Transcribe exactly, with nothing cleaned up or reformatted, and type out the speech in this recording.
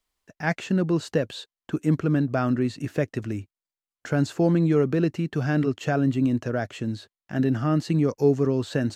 the actionable steps to implement boundaries effectively, transforming your ability to handle challenging interactions and enhancing your overall sense